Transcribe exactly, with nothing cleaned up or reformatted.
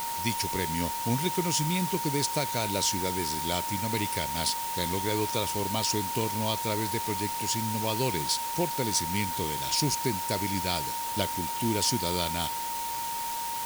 Dicho premio, un reconocimiento que destaca a las ciudades latinoamericanas que han logrado transformar su entorno a través de proyectos innovadores, fortalecimiento de la sustentabilidad, la cultura ciudadana